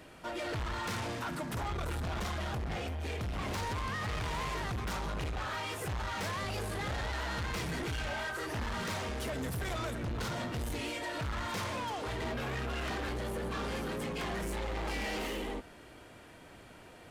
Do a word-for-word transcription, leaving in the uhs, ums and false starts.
I can promise I'll make it happen. I will be by your side, by your side in the air tonight. Can you feel it? Let me see the light. Whenever and wherever, just as long as we're together.